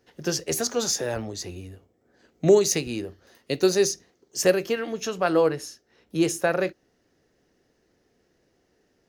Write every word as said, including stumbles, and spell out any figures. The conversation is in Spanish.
Entonces, estas cosas se dan muy seguido, muy seguido. Entonces, se requieren muchos valores y estar